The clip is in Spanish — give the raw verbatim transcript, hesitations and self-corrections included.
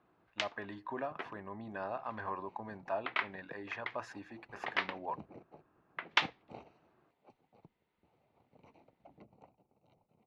La película fue nominada a Mejor Documental en el Asia Pacific Screen Award.